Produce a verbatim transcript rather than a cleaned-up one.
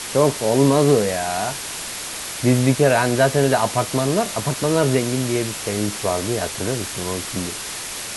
Çok olmaz o ya. Biz bir kere hani zaten öyle apartmanlar, apartmanlar zengin diye bir sevinç vardı ya, hatırlıyor musun o şimdi?